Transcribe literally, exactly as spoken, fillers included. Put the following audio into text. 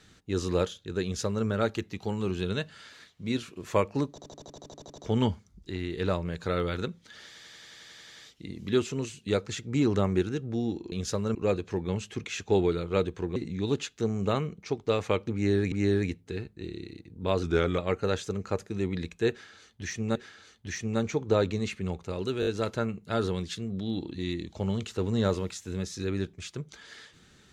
yazılar ya da insanların merak ettiği konular üzerine bir farklı konu ele almaya karar verdim. Biliyorsunuz yaklaşık bir yıldan beridir bu insanların radyo programımız Türk İşi Kovboylar radyo programı yola çıktığımdan çok daha farklı bir yere, bir yere gitti. Bazı değerli arkadaşların katkıyla birlikte düşünülen, düşünülen çok daha geniş bir nokta aldı ve zaten her zaman için bu konunun kitabını yazmak istediğimi size belirtmiştim.